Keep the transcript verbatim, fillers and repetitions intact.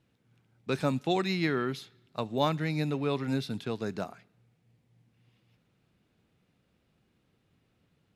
become forty years of wandering in the wilderness until they die.